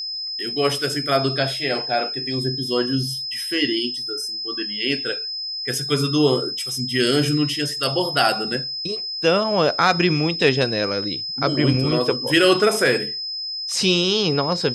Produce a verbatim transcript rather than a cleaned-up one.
Eu gosto dessa entrada do Castiel, cara, porque tem uns episódios diferentes, assim, quando ele entra. Que essa coisa do, tipo assim, de anjo não tinha sido abordada, né? Então, abre muita janela ali. Abre Muito, muita nossa. porta. Vira outra série. Sim, nossa,